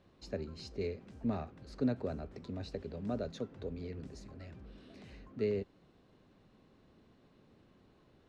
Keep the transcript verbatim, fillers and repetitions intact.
したりして、まあ少なくはなってきましたけど、まだちょっと見えるんですよね。で